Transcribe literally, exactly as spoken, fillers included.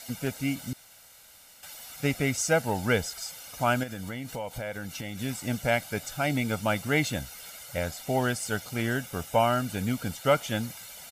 fifty. They face several risks. Climate and rainfall pattern changes impact the timing of migration. As forests are cleared for farms and new construction,